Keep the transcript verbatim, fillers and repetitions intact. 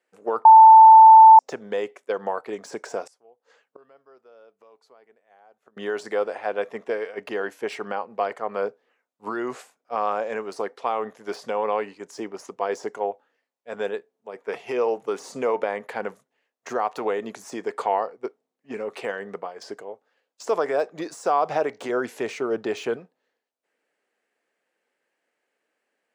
work to make their marketing successful. Remember the Volkswagen ad from years ago that had, I think, the a Gary Fisher mountain bike on the roof, uh, and it was like plowing through the snow, and all you could see was the bicycle, and then it like the hill, the snowbank kind of dropped away, and you could see the car, the, you know, carrying the bicycle, stuff like that. Saab had a Gary Fisher edition.